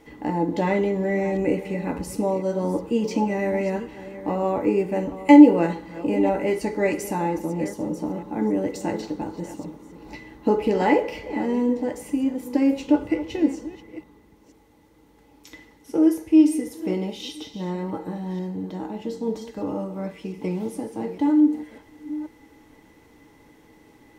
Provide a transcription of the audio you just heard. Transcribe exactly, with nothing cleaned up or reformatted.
um, dining room, if you have a small little eating area, or even anywhere, you know, it's a great size on this one, so I'm really excited about this one. Hope you like, and let's see the staged up pictures. So this piece is finished now, and uh, I just wanted to go over a few things as I've done